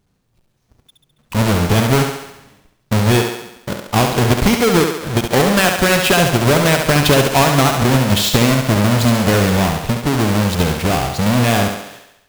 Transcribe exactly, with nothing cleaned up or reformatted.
over in Denver. The, out there, the people that, that own that franchise, that run that franchise, are not going to stand for losing very long. People will lose their jobs. And you have